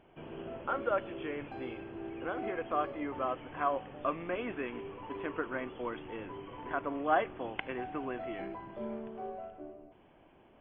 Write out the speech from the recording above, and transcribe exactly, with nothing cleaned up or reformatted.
I'm Doctor James Dean, and I'm here to talk to you about how amazing the temperate rainforest is, and how delightful it is to live here.